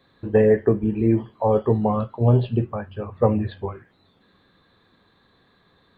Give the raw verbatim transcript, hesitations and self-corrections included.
there to be lived or to mark one's departure from this world.